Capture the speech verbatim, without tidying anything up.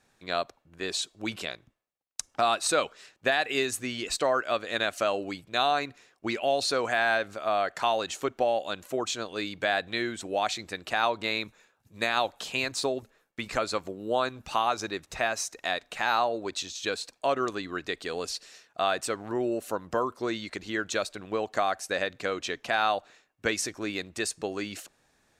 up this weekend. Uh, so that is the start of N F L Week nine. We also have uh, college football. Unfortunately, bad news. Washington-Cal game now canceled because of one positive test at Cal, which is just utterly ridiculous. Uh, it's a rule from Berkeley. You could hear Justin Wilcox, the head coach at Cal, basically in disbelief